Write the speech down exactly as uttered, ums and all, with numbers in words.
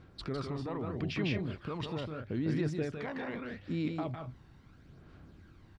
скоростную дорогу. Почему? Почему? Потому что везде стоят камеры, и